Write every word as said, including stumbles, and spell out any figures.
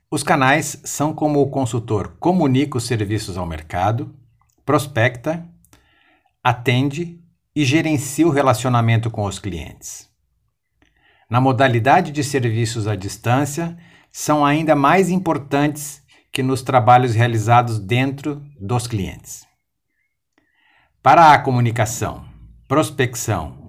Os canais são como o consultor comunica os serviços ao mercado, prospecta, atende e gerencia o relacionamento com os clientes. Na modalidade de serviços à distância, são ainda mais importantes que nos trabalhos realizados dentro dos clientes. Para a comunicação, prospecção